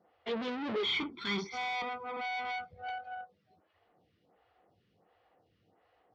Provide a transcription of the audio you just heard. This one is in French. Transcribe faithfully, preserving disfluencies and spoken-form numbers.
Avez-vous de Sud Presse ?